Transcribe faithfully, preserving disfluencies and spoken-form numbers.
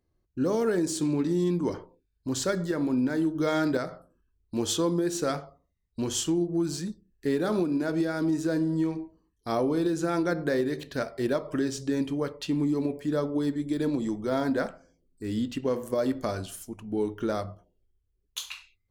Lawrence Mulindwa musajja munnayuganda, musomesa, musuubuzi era munnabyamizannyo aweereza nga director era president wa ttiimu y'omupiira gw'ebigere mu Uganda eyitibwa Vipers Football Club.